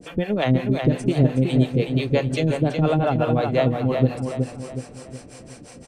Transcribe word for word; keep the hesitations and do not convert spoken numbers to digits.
Spin and you can see her mini effect. You can change the color otherwise they are more